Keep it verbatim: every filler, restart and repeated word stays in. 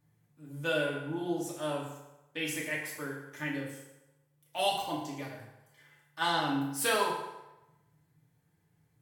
the rules of basic expert kind of all clump together. Um, so